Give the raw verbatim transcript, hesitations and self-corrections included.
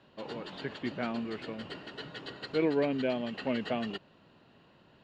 About, what, sixty pounds or so. It'll run down on twenty pounds.